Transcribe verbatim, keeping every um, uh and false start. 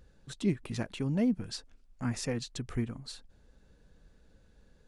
Duke is at your neighbour's, I said to Prudence.